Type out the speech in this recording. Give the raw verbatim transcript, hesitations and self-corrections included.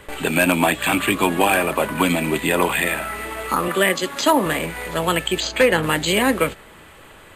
The men of my country go wild about women with yellow hair. I'm glad you told me, because I want to keep straight on my geography.